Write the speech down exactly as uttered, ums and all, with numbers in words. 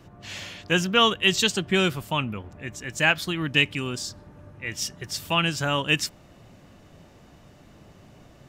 This build, it's just a purely for fun build. It's it's absolutely ridiculous. It's it's fun as hell. It's